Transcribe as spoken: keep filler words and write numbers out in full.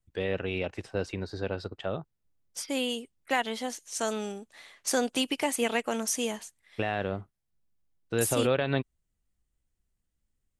Perry, artistas así, no sé si habrás escuchado. Sí, claro, ellas son, son típicas y reconocidas. Claro. Entonces Sí, Aurora no